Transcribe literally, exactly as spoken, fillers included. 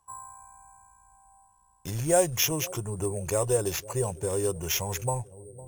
Il y a une chose que nous devons garder à l'esprit en période de changement,